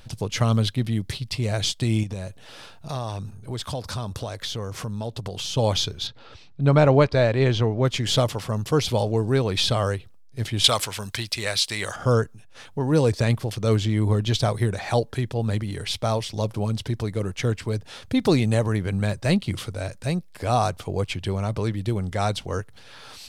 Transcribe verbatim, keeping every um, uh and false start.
Multiple traumas give you P T S D that um, was called complex or from multiple sources. No matter what that is or what you suffer from, first of all, we're really sorry if you suffer from P T S D or hurt. We're really thankful for those of you who are just out here to help people, maybe your spouse, loved ones, people you go to church with, people you never even met. Thank you for that. Thank God for what you're doing. I believe you're doing God's work.